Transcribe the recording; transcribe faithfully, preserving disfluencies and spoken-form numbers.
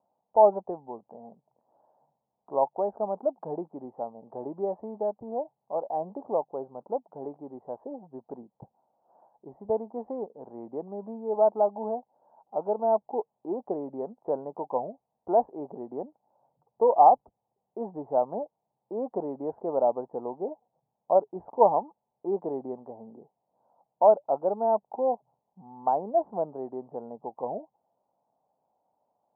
Positive बोलते हैं। Clockwise का मतलब घड़ी की दिशा में, घड़ी भी ऐसे ही जाती है, और एंटी क्लॉकवाइज मतलब घड़ी की दिशा से विपरीत। इसी तरीके से रेडियन में भी ये बात लागू है। अगर मैं आपको एक रेडियन चलने को कहूँ प्लस एक रेडियन, तो आप इस दिशा में एक रेडियस के बराबर चलोगे और इसको हम एक रेडियन कहेंगे। और अगर मैं आपको माइनस वन रेडियन चलने को कहूँ